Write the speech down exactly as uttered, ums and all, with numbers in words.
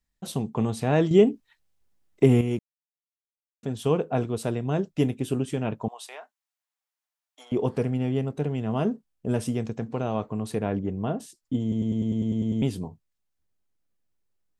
razón, conoce a alguien, eh, defensor, algo sale mal, tiene que solucionar como sea, y o termine bien o termina mal, en la siguiente temporada va a conocer a alguien más y mismo.